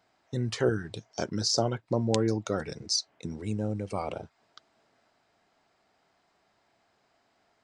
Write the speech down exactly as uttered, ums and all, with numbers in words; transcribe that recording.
Interred at Masonic Memorial Gardens in Reno, Nevada.